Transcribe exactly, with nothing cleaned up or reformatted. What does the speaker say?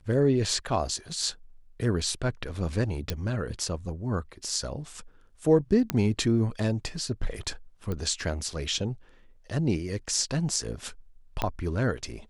Various causes, irrespective of any demerits of the work itself, forbid me to anticipate for this translation any extensive popularity.